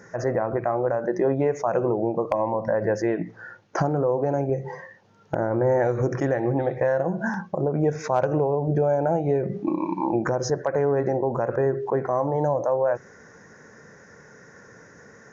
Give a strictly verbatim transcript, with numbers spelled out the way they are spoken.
ऐसे जाके टांग अड़ा देते हो। ये फ़ारग लोगों का काम होता है, जैसे थन लोग हैं ना, ये आ, मैं खुद की लैंग्वेज में कह रहा हूँ, मतलब ये फ़ारग लोग जो है ना, ये घर से पटे हुए, जिनको घर पे कोई काम नहीं ना होता हुआ है,